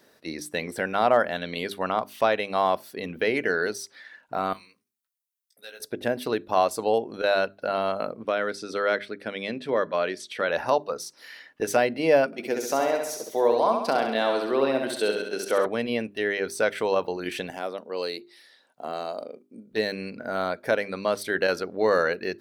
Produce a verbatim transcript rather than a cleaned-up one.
these things. They're not our enemies. We're not fighting off invaders. Um, that it's potentially possible that uh, viruses are actually coming into our bodies to try to help us. This idea, because science for a long time now has really understood that this Darwinian theory of sexual evolution hasn't really uh, been uh, cutting the mustard, as it were. It, it